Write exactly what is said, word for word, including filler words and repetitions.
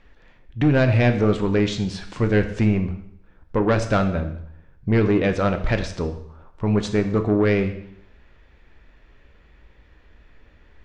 Do not have those relations for their theme, but rest on them, merely as on a pedestal from which they look away